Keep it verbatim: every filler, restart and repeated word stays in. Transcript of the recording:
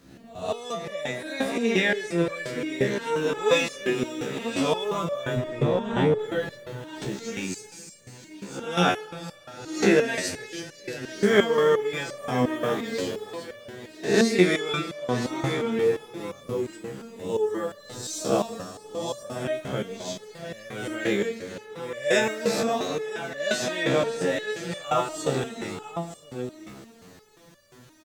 Okay, here's the voice to see. Ah, see the next picture. Here where we get our this even over summer. Very good. And so, yes, we will say absolutely.